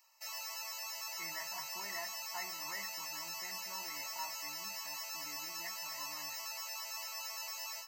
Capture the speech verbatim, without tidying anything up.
En las afueras hay restos de un templo de Artemisa y de villas romanas.